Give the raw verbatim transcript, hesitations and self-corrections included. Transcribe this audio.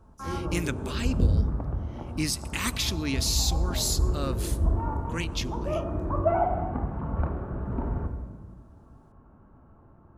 in the Bible is actually a source of great joy.